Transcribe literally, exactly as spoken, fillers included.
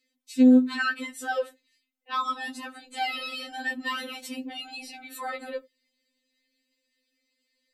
Two packets of Element every day, and then at night I take magnesium before I go to